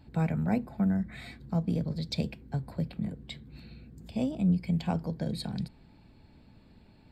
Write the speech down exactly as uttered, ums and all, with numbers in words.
bottom right corner, I'll be able to take a quick note. Okay, and you can toggle those on.